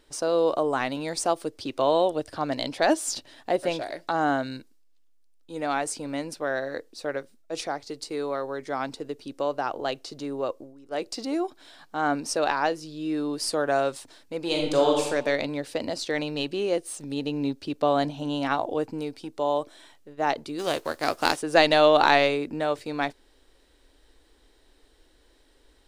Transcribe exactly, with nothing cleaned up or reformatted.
So aligning yourself with people with common interest. I For think, sure. um, you know, as humans, we're sort of attracted to or we're drawn to the people that like to do what we like to do. Um, so as you sort of maybe indulge further in your fitness journey, maybe it's meeting new people and hanging out with new people that do like workout classes. I know I know a few of my